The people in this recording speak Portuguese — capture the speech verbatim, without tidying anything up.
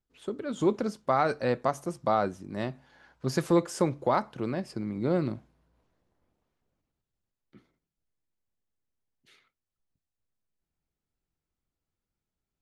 Sobre as outras ba- é, pastas base, né? Você falou que são quatro, né? Se eu não me engano.